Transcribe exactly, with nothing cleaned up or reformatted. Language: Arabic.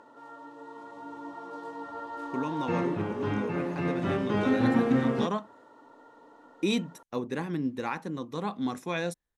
كلهم نوروا لي كلهم نوروا لي لحد ما الاقي النضاره. لازم النضاره ايد او دراع من دراعات النضاره مرفوع يا